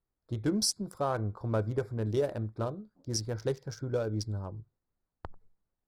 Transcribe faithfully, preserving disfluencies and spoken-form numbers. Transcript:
Die dümmsten Fragen kommen mal wieder von den Lehrämtlern, die sich als schlechter Schüler erwiesen haben.